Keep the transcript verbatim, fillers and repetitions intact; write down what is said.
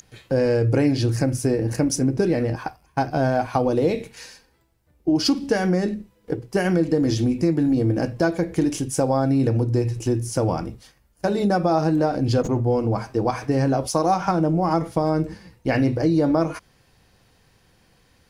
برينج الخمسة خمسة متر يعني حواليك. وشو بتعمل؟ بتعمل دمج مئتين بالمئة من اتاكك كل ثلاث ثواني لمدة ثلاث ثواني. خلينا بقى هلا نجربهم وحده وحده. هلا بصراحة انا مو عارفان يعني باي مرحلة